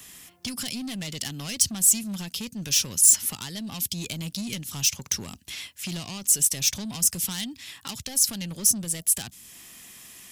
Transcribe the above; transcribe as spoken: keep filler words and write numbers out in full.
Die Ukraine meldet erneut massiven Raketenbeschuss, vor allem auf die Energieinfrastruktur. Vielerorts ist der Strom ausgefallen, auch das von den Russen besetzte